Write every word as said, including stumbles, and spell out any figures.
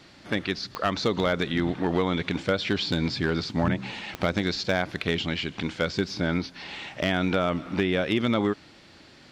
I think it's, I'm so glad that you were willing to confess your sins here this morning, but I think the staff occasionally should confess its sins. And um, the uh, even though we were